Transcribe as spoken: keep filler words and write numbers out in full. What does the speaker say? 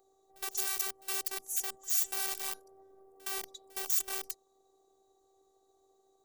So schwerer und geschwert.